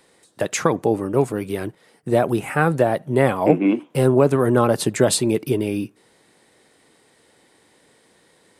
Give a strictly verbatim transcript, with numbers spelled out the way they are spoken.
that trope over and over again, that we have that now, mm-hmm. and whether or not it's addressing it in a